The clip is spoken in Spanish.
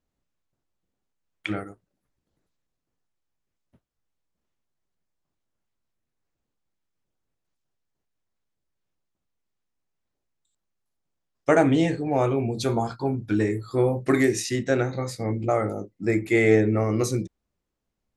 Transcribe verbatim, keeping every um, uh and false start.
Claro. Para mí es como algo mucho más complejo, porque sí tenés razón, la verdad, de que no, no se